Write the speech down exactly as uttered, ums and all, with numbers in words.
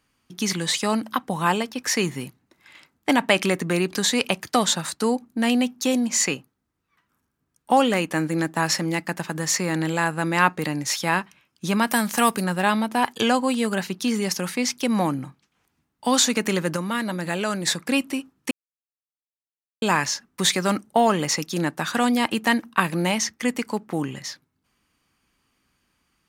λοσιών από γάλα και ξύδι. Δεν απέκλεια την περίπτωση εκτός αυτού να είναι και νησί. Όλα ήταν δυνατά σε μια καταφαντασίαν Ελλάδα με άπειρα νησιά, γεμάτα ανθρώπινα δράματα λόγω γεωγραφικής διαστροφής και μόνο. Όσο για τη Λεβεντομάνα μεγαλώνει Σοκρίτη, τη Ελλάς, που σχεδόν όλες εκείνα τα χρόνια ήταν αγνές κριτικοπούλες.